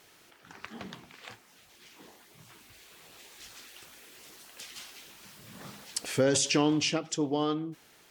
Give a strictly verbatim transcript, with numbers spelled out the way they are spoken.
First John chapter one,